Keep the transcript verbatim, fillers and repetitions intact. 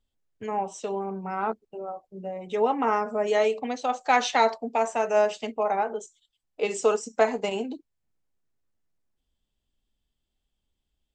Nossa, eu amava The Walking Dead, eu amava. E aí começou a ficar chato com o passar das temporadas. Eles foram se perdendo.